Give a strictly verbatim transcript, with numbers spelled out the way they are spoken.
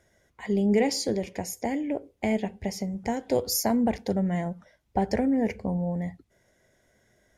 All'ingresso del castello è rappresentato San Bartolomeo, patrono del comune.